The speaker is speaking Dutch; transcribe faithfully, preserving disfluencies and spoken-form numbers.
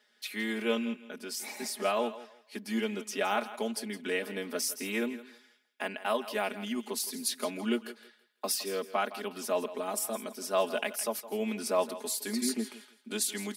schuren. Dus het is wel gedurende het jaar continu blijven investeren. En elk jaar nieuwe kostuums kan moeilijk. Als je een paar keer op dezelfde plaats staat met dezelfde acts afkomen, dezelfde kostuums. Dus je moet